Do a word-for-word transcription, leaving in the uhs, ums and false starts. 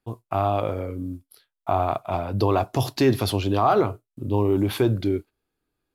à, hem, à à dans la portée de façon générale, dans le le fait de